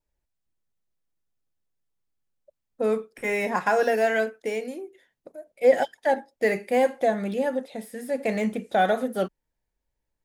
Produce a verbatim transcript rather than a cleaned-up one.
اوكي، هحاول اجرب تاني. ايه اكتر تركية بتعمليها بتحسسك ان انتي بتعرفي تظبطي؟